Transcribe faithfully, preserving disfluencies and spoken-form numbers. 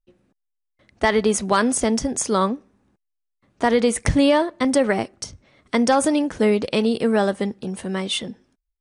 that it is one sentence long, that it is clear and direct and doesn't include any irrelevant information.